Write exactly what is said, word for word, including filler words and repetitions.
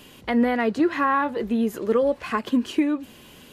And then I do have these little packing cubes.